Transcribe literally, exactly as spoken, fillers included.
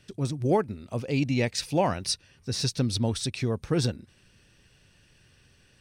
was warden of A D X Florence, the system's most secure prison.